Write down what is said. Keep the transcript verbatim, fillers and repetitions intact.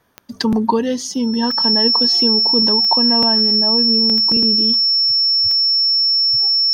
Mfite umugore simbihakana ariko simukunda kuko nabanye nawe bingwiririye.